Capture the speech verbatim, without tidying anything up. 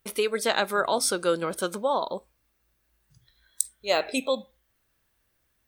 if they were to ever also go north of the wall. Yeah, people